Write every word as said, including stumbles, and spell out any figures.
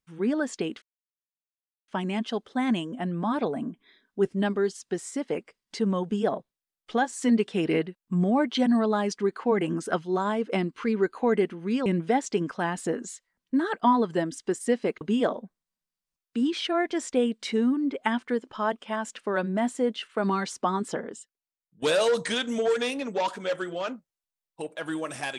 real estate financial planning and modeling with numbers specific to Mobile, plus syndicated, more generalized recordings of live and pre-recorded real investing classes, not all of them specific to Mobile. Be sure to stay tuned after the podcast for a message from our sponsors. Well, good morning and welcome everyone. Hope everyone had a